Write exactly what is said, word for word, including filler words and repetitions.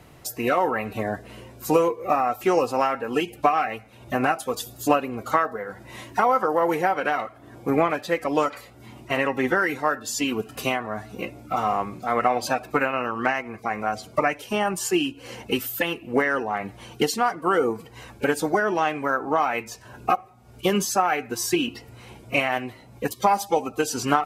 the O-ring here, flu uh, fuel is allowed to leak by, and that's what's flooding the carburetor. However, while we have it out, we want to take a look, and it'll be very hard to see with the camera. It, um, I would almost have to put it under a magnifying glass, but I can see a faint wear line. It's not grooved, but it's a wear line where it rides up inside the seat, and it's possible that this is not